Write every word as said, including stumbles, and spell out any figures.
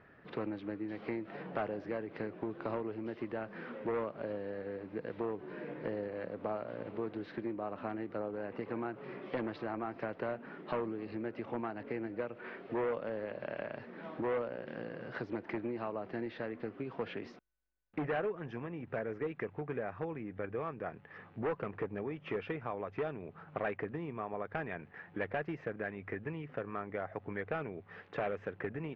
تۆ نەجمەدینەکەین پارێزگارێکە کە هەوڵ و هیمەتیدا بۆ بۆ بۆ دروستکردنی باڵەخانەی بەڕێوەبەرایەتیەکەمان ئێمەش لە هەمان کاتە هەوڵ و هیمەتی خۆمانەکەین لەگەڕ بۆ بۆ خزمەتکردنی هاوڵاتیانی شاری کەرکووک خۆشەویست. ئیدارە و ئەنجومەنی پارێزگای کەرکووک لە هەوڵی بەردەوامدان بۆ کەمکردنەوەی کێشەی هاوڵاتیان و ڕایکردنی مامەڵەکانیان لە کاتی سەردانیکردنی فەرمانگە حکوومەکان و چارەسەرکردنی